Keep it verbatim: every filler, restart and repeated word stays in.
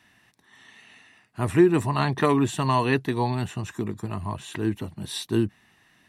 Han flydde från anklagelserna av rättegången som skulle kunna ha slutat med stup.